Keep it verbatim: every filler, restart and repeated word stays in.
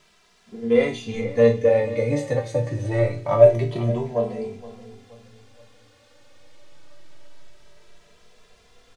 ماشي، انت انت جهزت نفسك ازاي؟ عملت جبت الهدوم ولا ايه؟